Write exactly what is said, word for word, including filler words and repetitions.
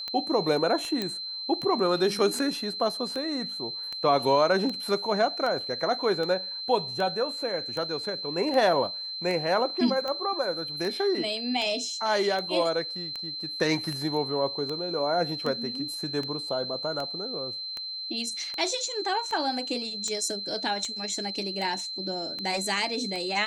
O problema era X. O problema deixou de ser X, passou a ser Y. Então agora a gente precisa correr atrás, porque é aquela coisa, né? Pô, já deu certo, já deu certo, então nem rela. Nem rela porque vai dar problema, então tipo, deixa aí. Nem mexe. Aí agora que, que, que tem que desenvolver uma coisa melhor, a gente vai ter que se debruçar e batalhar pro negócio. Isso. A gente não tava falando aquele dia sobre. Eu tava te mostrando aquele gráfico do, das áreas da I A.